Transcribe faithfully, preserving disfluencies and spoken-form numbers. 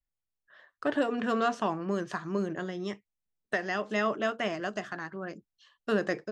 ก็เทอมเทอมละสองหมื่นสามหมื่นอะไรเงี้ยแต่แล้วแล้วแล้วแต่แล้วแต่คณะด้วยเออแต่